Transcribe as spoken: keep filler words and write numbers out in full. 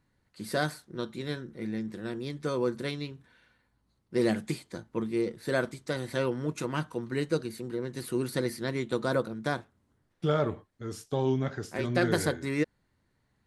quizás no tienen el entrenamiento o el training del artista, porque ser artista es algo mucho más completo que simplemente subirse al escenario y tocar o cantar. Claro, es toda una Hay gestión tantas de, actividades.